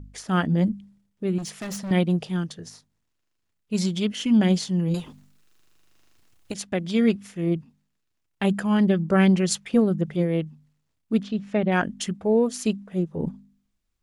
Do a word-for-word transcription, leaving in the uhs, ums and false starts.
excitement with his fascinating counters, his Egyptian masonry, its Bagiric food, a kind of branderous pill of the period, which he fed out to poor sick people,